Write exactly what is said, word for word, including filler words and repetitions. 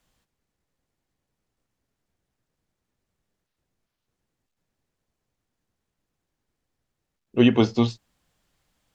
Oye, pues tú,